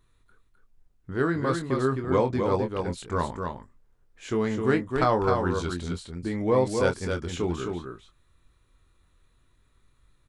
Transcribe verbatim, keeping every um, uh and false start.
Very muscular, well-developed, and strong, showing great power of resistance, being well set into the shoulders.